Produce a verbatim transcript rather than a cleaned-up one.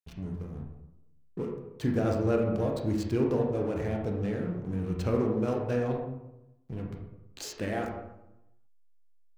what, two thousand eleven blocks, we still don't know what happened there. I mean, it was a total meltdown. You know, staff